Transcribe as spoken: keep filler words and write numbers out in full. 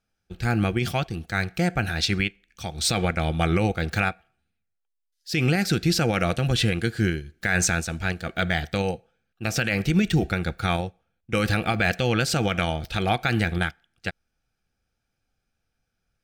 ทุกท่านมาวิเคราะห์ถึงการแก้ปัญหาชีวิตของซาวาดอร์มัลโลกันครับสิ่งแรกสุดที่ซาวาดอร์ต้องเผชิญก็คือการสานสัมพันธ์กับอัลเบโตนักแสดงที่ไม่ถูกกันกับเขาโดยทั้งอัลเบโตและซาวาดอร์ทะเลาะกันอย่างหนัก